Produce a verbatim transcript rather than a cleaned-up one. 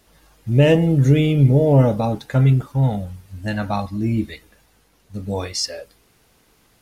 "Men dream more about coming home than about leaving," the boy said.